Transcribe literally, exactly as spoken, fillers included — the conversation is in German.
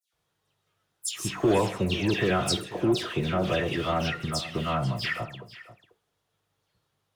Zuvor fungierte er als Co-Trainer bei der iranischen Nationalmannschaft.